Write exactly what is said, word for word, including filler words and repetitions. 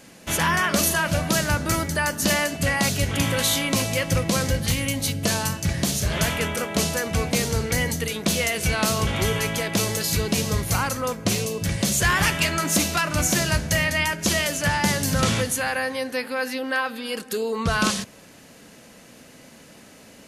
Sarà lo Stato quella brutta gente che ti trascini dietro quando giri in città. Sarà che è troppo tempo che non entri in chiesa, oppure che hai promesso di non farlo più. Sarà che non si parla se la tele è accesa e non pensare a niente è quasi una virtù, ma